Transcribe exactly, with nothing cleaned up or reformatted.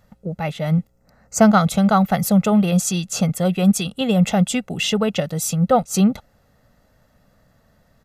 五百人。香港全港反送中联席谴责远景一连串拘捕示威者的行动形同